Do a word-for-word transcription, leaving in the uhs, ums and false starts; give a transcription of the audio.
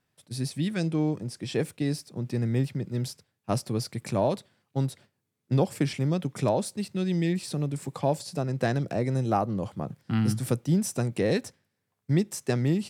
Das ist wie wenn du ins Geschäft gehst und dir eine Milch mitnimmst, hast du was geklaut. Und noch viel schlimmer, du klaust nicht nur die Milch, sondern du verkaufst sie dann in deinem eigenen Laden nochmal. Mhm. Also du verdienst dann Geld mit der Milch,